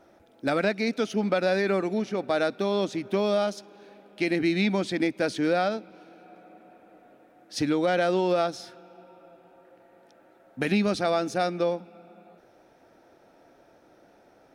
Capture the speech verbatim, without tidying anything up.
La verdad que esto es un verdadero orgullo para todos y todas quienes vivimos en esta ciudad. Sin lugar a dudas, venimos avanzando.